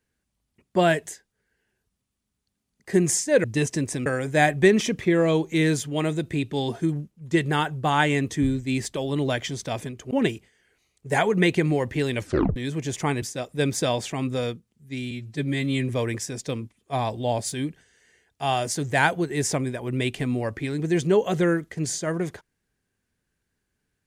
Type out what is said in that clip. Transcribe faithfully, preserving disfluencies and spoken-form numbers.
But consider distance and that Ben Shapiro is one of the people who did not buy into the stolen election stuff in twenty. That would make him more appealing to Fox News, which is trying to sell themselves from the the Dominion voting system uh, lawsuit. Uh, so that would, is something that would make him more appealing. But there's no other conservative